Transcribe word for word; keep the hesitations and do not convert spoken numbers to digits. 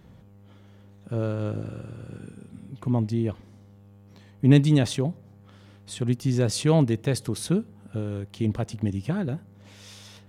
euh, comment dire, une indignation sur l'utilisation des tests osseux, euh, qui est une pratique médicale, hein,